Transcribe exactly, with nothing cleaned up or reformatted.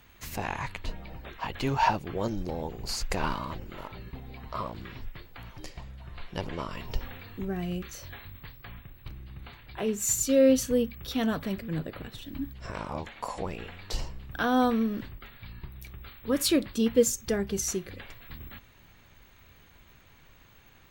fact, I do have one long scar on, um, never mind. Right. I seriously cannot think of another question. How quaint. Um, what's your deepest, darkest secret?